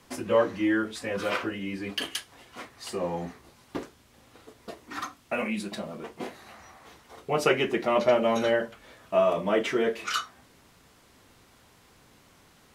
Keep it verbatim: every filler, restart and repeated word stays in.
It's a dark gear, stands out pretty easy, so I don't use a ton of it. Once I get the compound on there, uh, my trick